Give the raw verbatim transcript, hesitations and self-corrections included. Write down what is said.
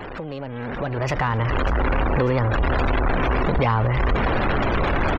พรุ่งนี้มันวันหยุดราชการนะดูหรือยังยาวไหม